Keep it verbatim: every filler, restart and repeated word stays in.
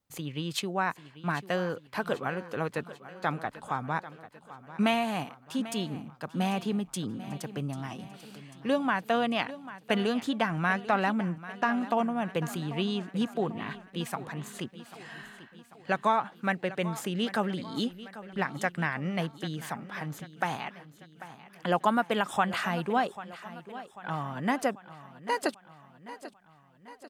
ซีรีส์ชื่อว่ามาเตอร์ถ้าเกิดว่าเราจะจำกัดความว่าแม่ที่จริงกับแม่ที่ไม่จริงมันจะเป็นยังไงเรื่องมาเตอร์เนี่ยเป็นเรื่องที่ดังมากตอนแรกมันตั้งต้นว่ามันเป็นซีรีส์ญี่ปุ่นนะปีสองพันสิบแล้วก็มันไปเป็นซีรีส์เกาหลีหลังจากนั้นในปีสองพันสิบแปดแล้วก็มาเป็นละครไทยด้วยอ๋อน่าจะน่าจะน่าจะน่าจะ